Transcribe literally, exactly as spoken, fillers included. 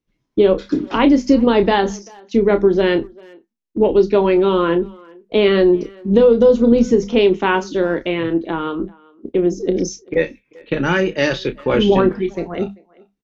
you know, I just did my best to represent what was going on. And th- those releases came faster, and um, it was it was Can I ask a question? More increasingly.